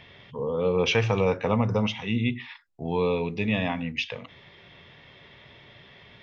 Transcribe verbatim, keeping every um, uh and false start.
آه، شايفه كلامك ده مش حقيقي، و- والدنيا يعني مش تمام.